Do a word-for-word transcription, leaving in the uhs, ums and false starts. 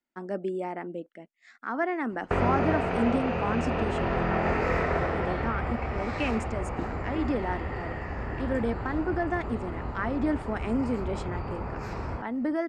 அங்கே B R Ambedkar. அவரை நம்ம ஃபாதர் ஆஃப் இந்தியன் கான்ஸ்டிடியூஷன் இதை தான் இப்போ இருக்க யங்ஸ்டர்ஸ்க்கு ஐடியலாக இருக்கார். இவருடைய பண்புகள் தான் இவரை ஐடியல் ஃபார் யங் ஜென்ரேஷனாக இருக்கா. பண்புகள்